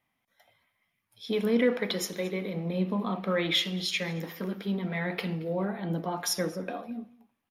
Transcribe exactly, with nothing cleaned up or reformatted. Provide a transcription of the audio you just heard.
He later participated in naval operations during the Philippine-American War and the Boxer Rebellion.